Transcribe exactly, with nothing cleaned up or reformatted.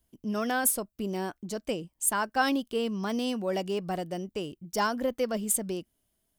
ನೊಣಸೊಪ್ಪಿನ ಜೊತೆ ಸಾಕಾಣಿಕೆ ಮನೆ ಒಳಗೆ ಬರದಂತೆ ಜಾಗ್ರತೆ ವಹಿಸಬೇ